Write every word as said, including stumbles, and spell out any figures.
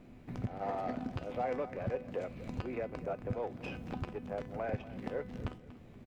Uh, as I look at it, uh, we haven't got the votes. We didn't have them last year.